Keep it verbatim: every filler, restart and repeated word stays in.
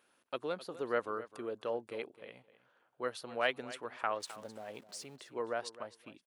A glimpse of the river through a dull gateway, where some wagons were housed for the night, seemed to arrest my feet.